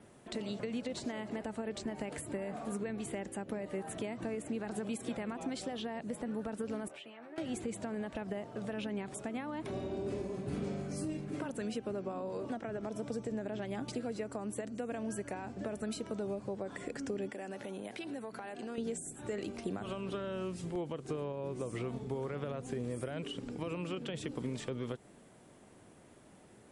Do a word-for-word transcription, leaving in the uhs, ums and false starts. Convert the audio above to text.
czyli liryczne, metaforyczne teksty z głębi serca, poetyckie. To jest mi bardzo bliski temat. Myślę, że występ był bardzo dla nas przyjemny i z tej strony naprawdę wrażenia wspaniałe. Bardzo mi się podobał, naprawdę bardzo pozytywne wrażenia. Jeśli chodzi o koncert, dobra muzyka. Bardzo mi się podobał chłopak, który gra na pianinie. Piękne wokale, no i jest styl i klimat. Uważam, że było bardzo dobrze, było rewelacyjnie wręcz. Uważam, że częściej powinno się odbywać.